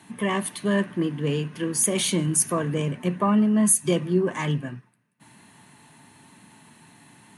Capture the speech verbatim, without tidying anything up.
Kraftwerk midway through sessions for their eponymous debut album.